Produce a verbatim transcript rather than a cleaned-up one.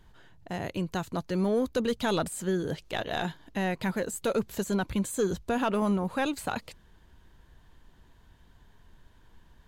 eh, inte haft något emot att bli kallad svikare. Eh, kanske stå upp för sina principer, hade hon nog själv sagt.